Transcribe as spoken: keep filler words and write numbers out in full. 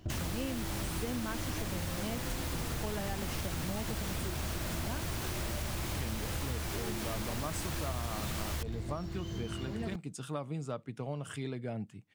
שנים, זה משהו שבאמת יכול היה לשנות את המציאות שלנו? כן, בהחלט. במסות הרלוונטיות בהחלט כן, כי צריך להבין, זה הפתרון הכי אלגנטי.